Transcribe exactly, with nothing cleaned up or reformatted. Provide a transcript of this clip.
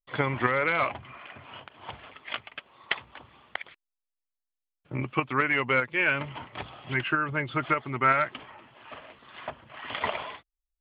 comes right out. And to put the radio back in, make sure everything's hooked up in the back.